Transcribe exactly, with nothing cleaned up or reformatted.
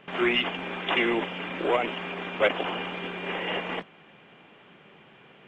Three, two, one, rifle.